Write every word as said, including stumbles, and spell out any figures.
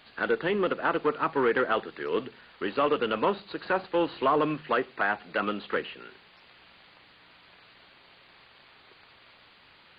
and attainment of adequate operator altitude resulted in a most successful slalom flight path demonstration.